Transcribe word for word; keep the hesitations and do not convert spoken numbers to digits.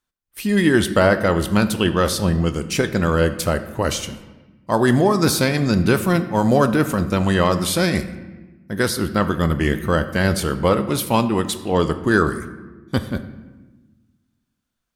A few years back, I was mentally wrestling with a chicken or egg type question. Are we more the same than different, or more different than we are the same? I guess there's never going to be a correct answer, but it was fun to explore the query.